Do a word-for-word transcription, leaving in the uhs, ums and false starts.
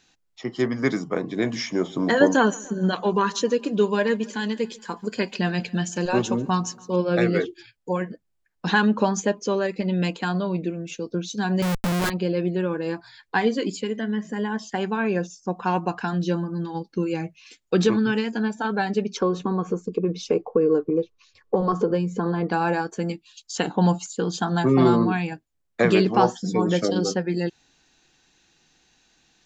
çekebiliriz bence. Ne düşünüyorsun bu Evet, konuda? aslında o bahçedeki duvara bir tane de kitaplık eklemek Hı mesela çok hı. mantıklı olabilir. Evet. Orada hem konsept olarak hani mekana uydurmuş olursun hem de insanlar gelebilir oraya. Ayrıca içeride mesela şey var ya, sokağa bakan camının olduğu yer. O Hı camın hı. oraya da mesela bence bir çalışma masası gibi bir şey koyulabilir. O masada insanlar daha rahat, hani şey, home office çalışanlar falan Hmm, var ya, evet, gelip home office aslında orada çalışanlar. çalışabilir.